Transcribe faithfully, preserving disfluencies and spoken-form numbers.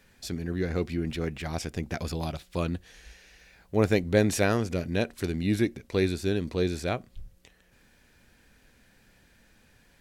some interview. I hope you enjoyed Josh. I think that was a lot of fun. I want to thank Ben Sounds dot net for the music that plays us in and plays us out.